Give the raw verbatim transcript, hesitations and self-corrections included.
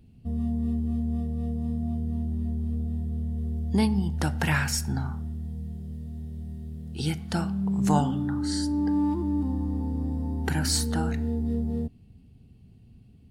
Není to prázdno, je to volnost, prostor